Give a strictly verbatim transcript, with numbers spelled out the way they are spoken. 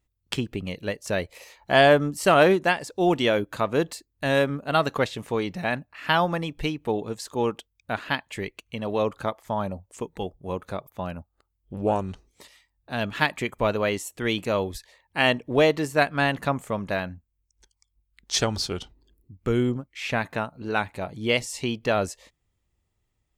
keeping it, let's say. Um, so that's audio covered. Um, another question for you, Dan. How many people have scored a hat-trick in a World Cup final, football World Cup final? One. Um, hat-trick, by the way, is three goals. And where does that man come from, Dan? Chelmsford. Boom, shaka, laka. Yes, he does.